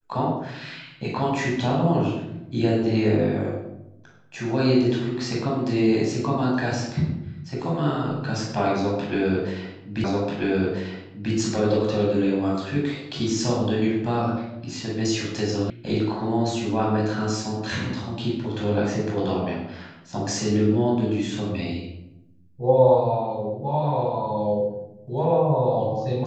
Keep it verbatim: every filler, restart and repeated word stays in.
Quand, et quand tu t'allonges, il y a des, euh, tu vois, il y a des trucs, c'est comme des, c'est comme un casque. C'est comme un casque, par exemple, euh, euh, Beats by docteur Dre ou un truc qui sort de nulle part, il se met sur tes oreilles et il commence, tu vois, à mettre un son très tranquille pour te relaxer, pour dormir. Donc, c'est le monde du sommeil. Waouh, waouh, waouh, c'est